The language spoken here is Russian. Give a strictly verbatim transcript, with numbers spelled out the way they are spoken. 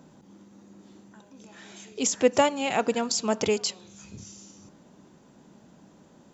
испытание огнем смотреть